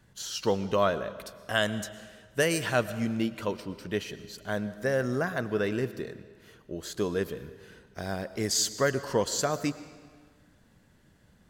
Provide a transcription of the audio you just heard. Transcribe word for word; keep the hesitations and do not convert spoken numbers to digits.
strong dialect, and they have unique cultural traditions, and their land where they lived in, or still live in, uh, is spread across southeast